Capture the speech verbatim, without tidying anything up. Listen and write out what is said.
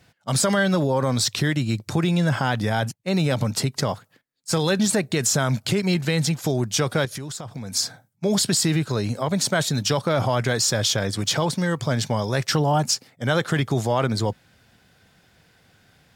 I'm somewhere in the world on a security gig, putting in the hard yards, ending up on TikTok. So the legends that get some keep me advancing forward Jocko fuel supplements. More specifically, I've been smashing the Jocko Hydrate sachets, which helps me replenish my electrolytes and other critical vitamins while